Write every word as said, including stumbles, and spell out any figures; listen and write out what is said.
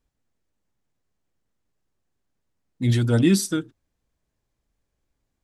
Individualista?